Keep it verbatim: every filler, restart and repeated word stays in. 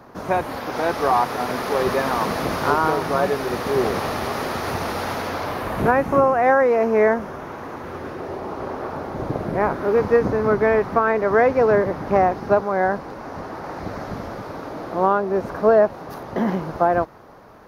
Catch the bedrock on its way down. It uh, goes right into the pool. Nice little area here. Yeah, look at this, and we're going to find a regular cache somewhere along this cliff if I don't